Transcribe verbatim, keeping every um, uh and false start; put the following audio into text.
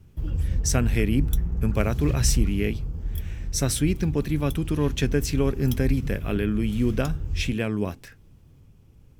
Sanherib, împăratul Asiriei, s-a suit împotriva tuturor cetăților întărite ale lui Iuda și le-a luat.